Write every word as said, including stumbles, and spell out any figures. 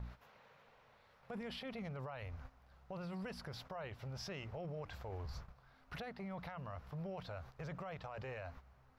Whether you're shooting in the rain, or there's a risk of spray from the sea or waterfalls, protecting your camera from water is a great idea.